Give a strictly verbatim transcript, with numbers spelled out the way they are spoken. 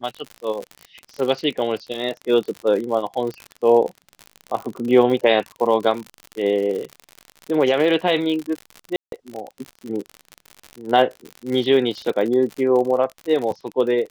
まあちょっと忙しいかもしれないですけど、ちょっと今の本職と、まあ、副業みたいなところを頑張って、でも辞めるタイミングでもう一気になにじゅうにちとか有給をもらって、もうそこで